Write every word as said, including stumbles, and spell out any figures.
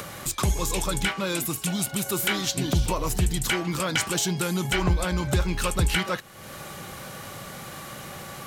Guck, was auch ein Gegner ist, dass du es bist, das seh ich nicht. Du ballerst dir die Drogen rein, sprech in deine Wohnung ein und während grad ein Kita